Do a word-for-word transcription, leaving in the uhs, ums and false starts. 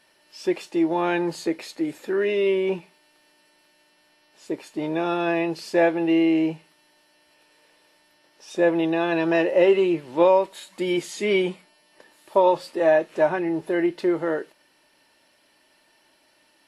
sixty-one, sixty-three, sixty-nine, seventy, seventy-nine. I'm at eighty volts D C, pulsed at one hundred thirty-two hertz.